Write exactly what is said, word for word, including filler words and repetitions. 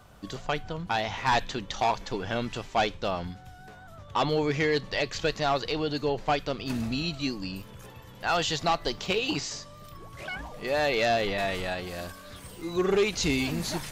to fight them. I had to talk to him to fight them. I'm over here expecting I was able to go fight them immediately. That was just not the case. Yeah, yeah, yeah, yeah, yeah. Greetings.